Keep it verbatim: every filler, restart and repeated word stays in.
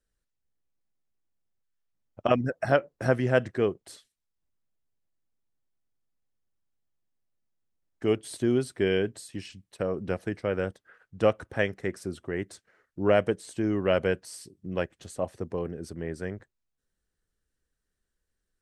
Um, ha have you had goat? Goat stew is good. You should to definitely try that. Duck pancakes is great. Rabbit stew, rabbits, like just off the bone is amazing.